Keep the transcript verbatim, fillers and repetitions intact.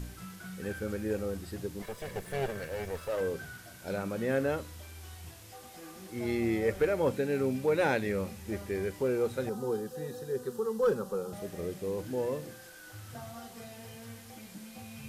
en F M Líder noventa y siete punto siete, firme hoy los sábados a la mañana. Y esperamos tener un buen año, ¿viste? Después de dos años muy difíciles, que fueron buenos para nosotros de todos modos.